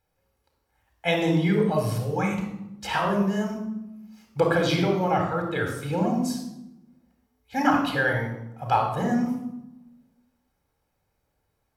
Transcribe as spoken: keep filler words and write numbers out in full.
and then you avoid telling them because you don't want to hurt their feelings, you're not caring about them.